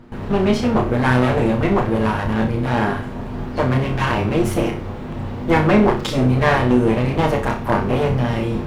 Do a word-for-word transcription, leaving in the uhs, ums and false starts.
มันไม่ใช่หมดเวลาแล้วหรือยังไม่หมดเวลานะนิน่าแต่มันยังถ่ายไม่เสร็จยังไม่หมดคิวนิน่าเลยแล้วนิน่าจะกลับก่อนได้ยังไง